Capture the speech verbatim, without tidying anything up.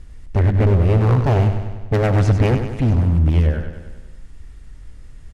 There had been rain all day, and there was a damp feeling in the air.